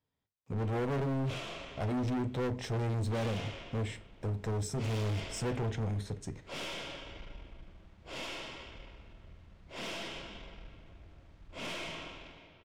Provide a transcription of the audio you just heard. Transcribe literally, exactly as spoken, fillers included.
Lebo dôverujú a využijú to, čo je im zverené. Vieš, to, to je svetlo, čo majú v srdci.